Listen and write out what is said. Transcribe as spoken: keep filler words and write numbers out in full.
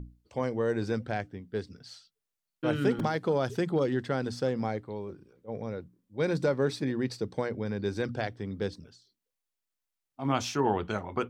point where it is impacting business. Mm. I think, Michael, I think what you're trying to say, Michael, I don't want to, when has diversity reached the point when it is impacting business? I'm not sure with that one, but